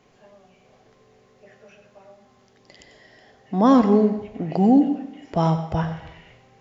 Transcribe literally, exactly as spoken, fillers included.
мару гу папа